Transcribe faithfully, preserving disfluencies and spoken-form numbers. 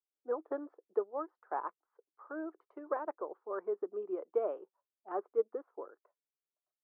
Milton's divorce tracts proved too radical for his immediate day, as did this work.